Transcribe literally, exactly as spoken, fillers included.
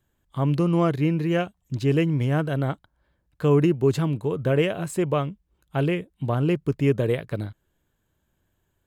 ᱟᱢ ᱫᱚ ᱱᱚᱶᱟ ᱨᱤᱱ ᱨᱮᱭᱟᱜ ᱡᱮᱞᱮᱧ ᱢᱮᱭᱟᱫ ᱟᱱᱟᱜ ᱠᱟᱹᱣᱰᱤ ᱵᱳझᱟᱢ ᱜᱚᱜ ᱫᱟᱲᱮᱭᱟᱜᱼᱟ ᱥᱮ ᱵᱟᱝ ᱟᱞᱮ ᱵᱟᱝᱞᱮ ᱯᱟᱹᱛᱭᱟᱹᱣ ᱫᱟᱲᱮᱭᱟᱜ ᱠᱟᱱᱟ ᱾